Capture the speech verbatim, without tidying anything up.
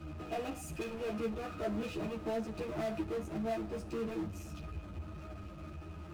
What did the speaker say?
Alex Scringer did not publish any positive articles about the students.